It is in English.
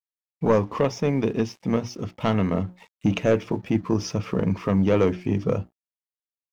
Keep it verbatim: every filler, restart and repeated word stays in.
While crossing the Isthmus of Panama, he cared for people suffering from yellow fever.